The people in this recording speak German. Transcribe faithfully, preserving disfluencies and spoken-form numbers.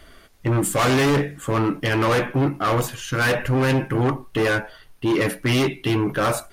Im Falle von erneuten Ausschreitungen droht der DFB dem Gast